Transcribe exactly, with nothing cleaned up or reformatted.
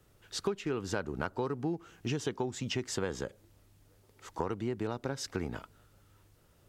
Skočil vzadu na korbu, že se kousíček sveze. V korbě byla prasklina.